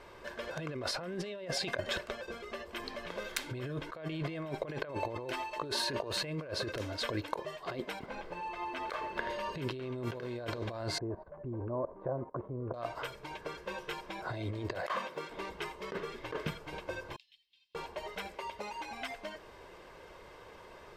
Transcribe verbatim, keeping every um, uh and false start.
はい、でまあさんぜんえんは安いからちょっと。メルカリでもこれ多分ご、ろく、ごせんえんぐらいすると思います。これいっこ。はい。で、ゲームボーイアドバンス エスピー のジャンク品が、はい、にだい。